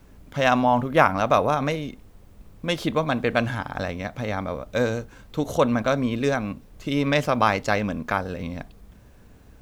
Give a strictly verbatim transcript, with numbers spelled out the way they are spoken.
พยายามมองทุกอย่างแล้วแบบว่าไม่ไม่คิดว่ามันเป็นปัญหาอะไรเงี้ยพยายามแบบว่าเออทุกคนมันก็มีเรื่องที่ไม่สบายใจเหมือนกันอะไรเงี้ย